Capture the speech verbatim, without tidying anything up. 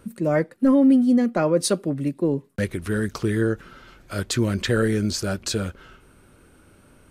Clark na humingi ng tawad sa publiko. Make it very clear uh, to Ontarians that uh,